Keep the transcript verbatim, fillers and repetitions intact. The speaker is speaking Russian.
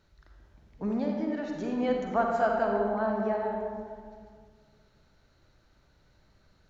У меня день рождения двадцатого мая.